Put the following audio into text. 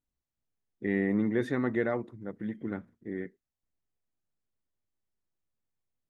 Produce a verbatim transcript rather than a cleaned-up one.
Eh, en inglés se llama Get Out, la película. Eh,